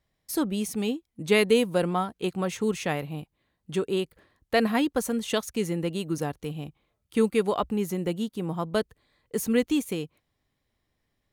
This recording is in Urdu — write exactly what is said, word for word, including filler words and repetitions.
سو بیس میں جے دیو ورما ایک مشہور شاعر ہیں جو ایک تنہائی پسند شخص کی زندگی گزارتے ہیں کیونکہ وہ اپنی زندگی کی محبت اسمرتی سے